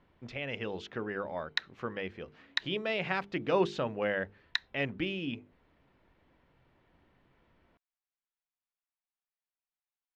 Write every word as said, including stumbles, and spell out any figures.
Tannehill's career arc for Mayfield. He may have to go somewhere and be